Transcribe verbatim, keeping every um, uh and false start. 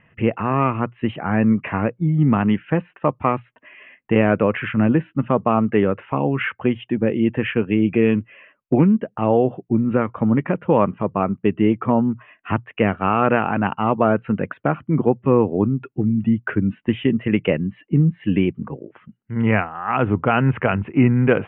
P A hat sich ein K I-Manifest verpasst. Der Deutsche Journalistenverband, der J V, spricht über ethische Regeln. Und auch unser Kommunikatorenverband B D C O M hat gerade eine Arbeits- und Expertengruppe rund um die künstliche Intelligenz ins Leben gerufen. Ja, also ganz, ganz in das